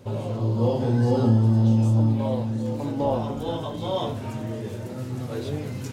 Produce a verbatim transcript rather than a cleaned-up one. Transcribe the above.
الله الله الله الله